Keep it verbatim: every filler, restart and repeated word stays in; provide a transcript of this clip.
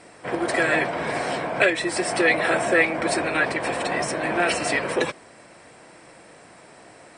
People would go, oh, she's just doing her thing, but in the nineteen fifties, you know, that's his uniform.